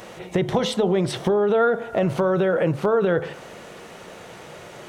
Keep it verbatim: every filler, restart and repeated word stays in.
They push the wings further and further and further.